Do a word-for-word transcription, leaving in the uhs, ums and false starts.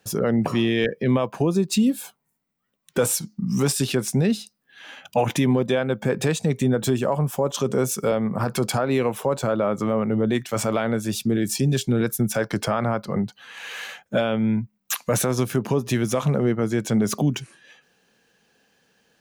ist irgendwie immer positiv. Das wüsste ich jetzt nicht. Auch die moderne Technik, die natürlich auch ein Fortschritt ist, ähm, hat total ihre Vorteile. Also wenn man überlegt, was alleine sich medizinisch in der letzten Zeit getan hat und ähm, was da so für positive Sachen irgendwie passiert sind, ist gut.